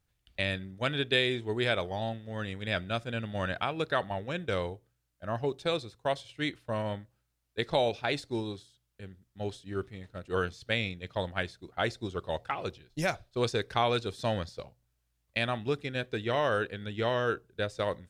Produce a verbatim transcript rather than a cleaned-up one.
And one of the days where we had a long morning, we didn't have nothing in the morning, I look out my window, and our hotels is across the street from, they call high schools in most European countries, or in Spain, they call them high school. High schools are called colleges. Yeah. So it's a college of so-and-so. And I'm looking at the yard, and the yard that's out in